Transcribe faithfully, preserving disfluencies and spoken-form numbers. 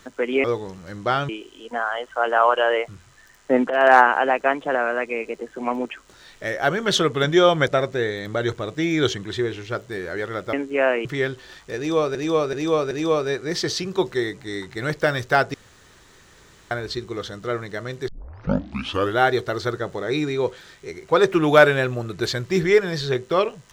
experiencia en Banfield. Y, y nada, eso a la hora de, de entrar a, a la cancha, la verdad que, que te suma mucho. Eh, a mí me sorprendió meterte en varios partidos, inclusive yo ya te había relatado y... fiel. Eh, digo, de, digo, de, digo, de, digo, de, de ese cinco que, que, que no es tan estático en el círculo central únicamente, pisar el área, estar cerca por ahí. Digo, eh, ¿cuál es tu lugar en el mundo? ¿Te sentís bien en ese sector?